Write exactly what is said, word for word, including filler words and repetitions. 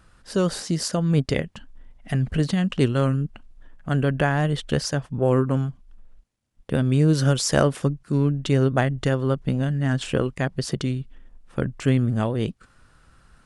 So she submitted and presently learned, under dire stress of boredom, to amuse herself a good deal by developing a natural capacity for dreaming awake.